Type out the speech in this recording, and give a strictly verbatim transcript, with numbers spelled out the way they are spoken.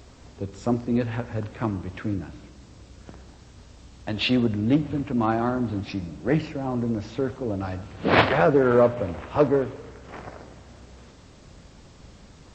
that something had, had come between us. And she would leap into my arms and she'd race around in a circle and I'd gather her up and hug her.